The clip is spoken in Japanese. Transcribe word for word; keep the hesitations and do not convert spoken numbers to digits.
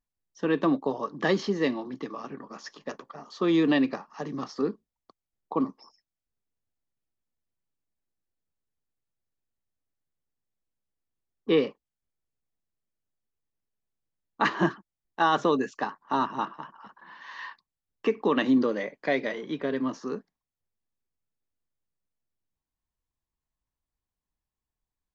それともこう大自然を見て回るのが好きかとか、そういう何かあります？この、ええ。ああ、そうですか。はあ、はあはあ、結構な頻度で海外行かれます？